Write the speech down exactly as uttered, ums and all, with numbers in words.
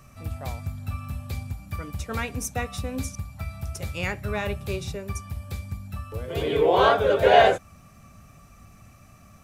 control. From termite inspections to ant eradications. When you want the best,